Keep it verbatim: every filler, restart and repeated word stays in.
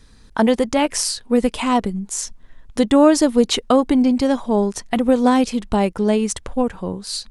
Under the decks were the cabins, the doors of which opened into the hold and were lighted by glazed portholes.